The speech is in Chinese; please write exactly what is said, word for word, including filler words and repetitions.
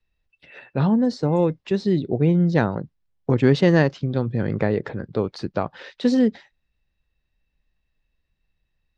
然后那时候就是我跟你讲，我觉得现在听众朋友应该也可能都知道，就是